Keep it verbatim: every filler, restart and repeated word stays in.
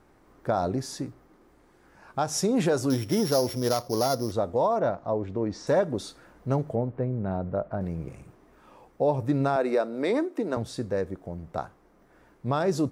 cálice. Assim, Jesus diz aos miraculados agora, aos dois cegos, não contem nada a ninguém. Ordinariamente não se deve contar, mas o